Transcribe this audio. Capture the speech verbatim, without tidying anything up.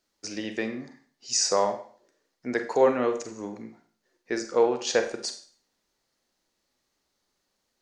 leaving, he saw, in the corner of the room, his old shepherd's